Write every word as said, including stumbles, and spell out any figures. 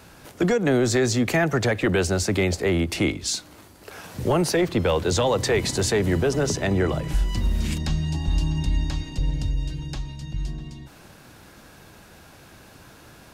The good news is you can protect your business against A E Ts. One safety belt is all it takes to save your business and your life.